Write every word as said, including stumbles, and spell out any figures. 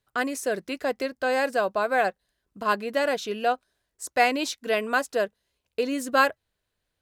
आनी सर्ती खातीर तयार जावपा वेळार भागीदार आशिल्लो स्पॅनिश ग्रँडमास्टर एलिझबार